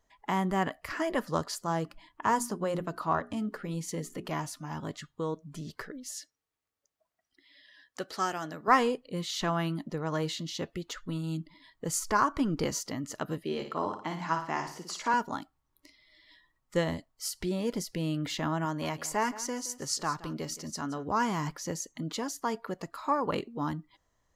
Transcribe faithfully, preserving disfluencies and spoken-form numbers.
And that it kind of looks like as the weight of a car increases, the gas mileage will decrease. The plot on the right is showing the relationship between the stopping distance of a vehicle and how fast it's traveling. The speed is being shown on the x-axis, the stopping distance on the y-axis, and just like with the car weight one,